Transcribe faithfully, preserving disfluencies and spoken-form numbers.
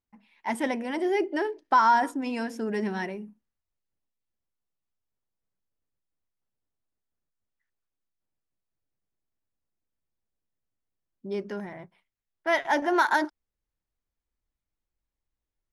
ऐसा लगेगा ना जैसे एकदम पास में ही हो सूरज हमारे। ये तो है। पर अगर मा-